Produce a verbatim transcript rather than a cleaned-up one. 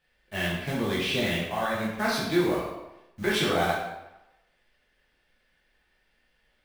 and Kimberly Shane are an impressive duo. Bisharat